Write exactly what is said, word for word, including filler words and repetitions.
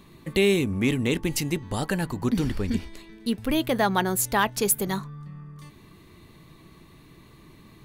అంటే మీరు నేర్పించింది బాగా నాకు గుర్తుండిపోయింది. ఇప్పుడే కదా మనం స్టార్ట్ చేస్తున్నా.